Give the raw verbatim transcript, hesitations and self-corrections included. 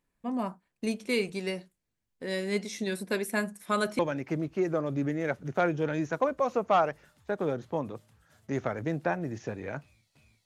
Ama ligle ilgili e, ne düşünüyorsun? Tabii sen fanatik. Giovani che mi chiedono di venire a, di fare il giornalista, come posso fare? Sai cosa rispondo? Devi fare venti anni di Serie A